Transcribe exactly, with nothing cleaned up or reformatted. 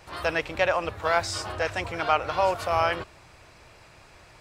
then they can get it on the press. They're thinking about it the whole time.